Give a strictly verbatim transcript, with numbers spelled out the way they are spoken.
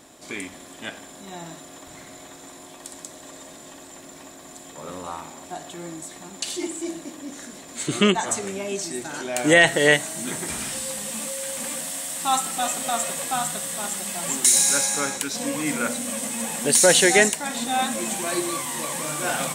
对，yeah. Yeah. Voila. That drawing's from. That took me ages. That. Yeah, yeah. Faster, faster, faster, faster, faster, faster. Less pressure, just you need less. Less pressure again? Less pressure.